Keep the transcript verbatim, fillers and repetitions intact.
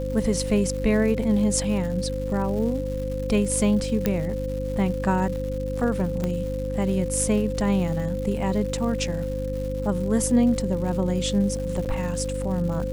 With his face buried in his hands, Raoul de Saint-Hubert thanked God fervently that he had saved Diana the added torture of listening to the revelations of the past four months.